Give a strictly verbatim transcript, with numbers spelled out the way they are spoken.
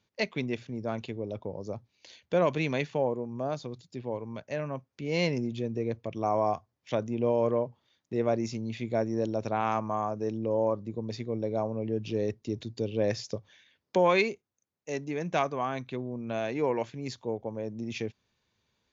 e quindi è finito anche quella cosa. Però prima i forum, soprattutto i forum, erano pieni di gente che parlava fra di loro dei vari significati della trama, del lore, di come si collegavano gli oggetti e tutto il resto. Poi è diventato anche un, io lo finisco come dice